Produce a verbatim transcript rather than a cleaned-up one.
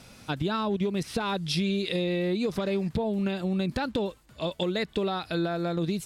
di audio, messaggi. Eh, io farei un po' un, un intanto ho, ho letto la, la, la notizia